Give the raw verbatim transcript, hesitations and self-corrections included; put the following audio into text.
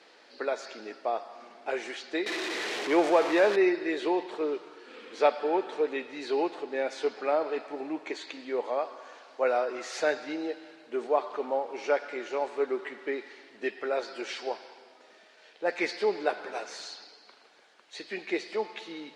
Place qui n'est pas ajustée. Et on voit bien les, les autres apôtres, les dix autres, mais à se plaindre. Et pour nous, qu'est-ce qu'il y aura? Voilà, ils s'indignent de voir comment Jacques et Jean veulent occuper des places de choix. La question de la place, c'est une question qui